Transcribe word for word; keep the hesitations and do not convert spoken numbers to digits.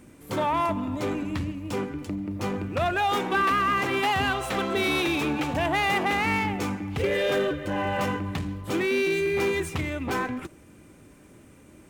For me, no, nobody else but me. Hey, hey, hey. Cupid, please hear my